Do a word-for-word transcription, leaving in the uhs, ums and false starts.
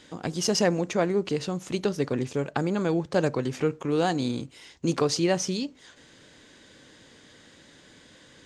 ¿no? Aquí se hace mucho algo que son fritos de coliflor. A mí no me gusta la coliflor cruda ni, ni cocida así.